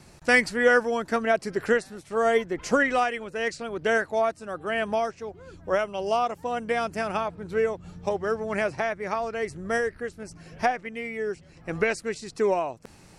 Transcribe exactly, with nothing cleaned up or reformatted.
Thanks for everyone coming out to the Christmas parade. The tree lighting was excellent with Derek Watson, our Grand Marshal. We're having a lot of fun downtown Hopkinsville. Hope everyone has happy holidays, Merry Christmas, Happy New Year's, and best wishes to all.